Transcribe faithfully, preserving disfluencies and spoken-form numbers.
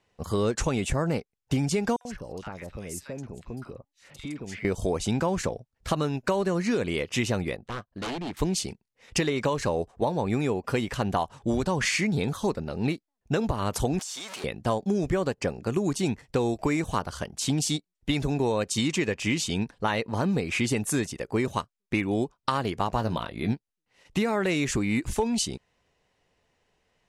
和创业圈内顶尖高手大概分为三种风格。第一种是火星高手，他们高调热烈，志向远大，雷厉风行。这类高手往往拥有可以看到五到十年后的能力，能把从起点到目标的整个路径都规划得很清晰，并通过极致的执行来完美实现自己的规划，比如阿里巴巴的马云。第二类属于风型，